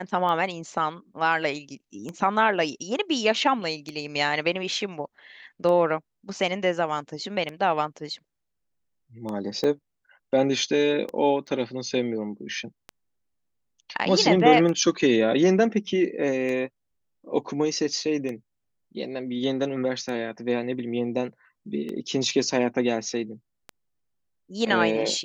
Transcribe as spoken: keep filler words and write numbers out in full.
tamamen insanlarla ilgili, insanlarla yeni bir yaşamla ilgiliyim yani. Benim işim bu. Doğru. Bu senin dezavantajın, benim de avantajım. Maalesef. Ben de işte o tarafını sevmiyorum bu işin. Ya Ama yine senin de bölümün çok iyi ya. Yeniden peki e, okumayı seçseydin, yeniden bir yeniden üniversite hayatı veya ne bileyim yeniden bir ikinci kez hayata gelseydin, yine aynı e, işi